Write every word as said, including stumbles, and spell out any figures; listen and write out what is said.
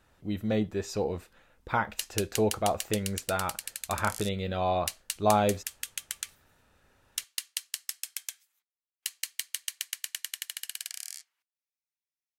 We've made this sort of pact to talk about things that are happening in our lives.